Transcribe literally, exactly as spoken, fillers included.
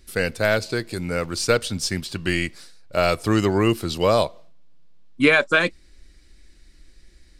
fantastic, and the reception seems to be uh, through the roof as well. Yeah, thank